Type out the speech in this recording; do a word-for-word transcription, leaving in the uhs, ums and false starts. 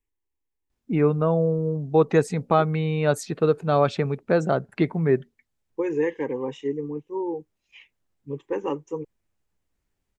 E eu não botei assim pra mim assistir toda a final. Eu achei muito pesado. Fiquei com medo. Pois é, cara, eu achei ele muito, muito pesado também.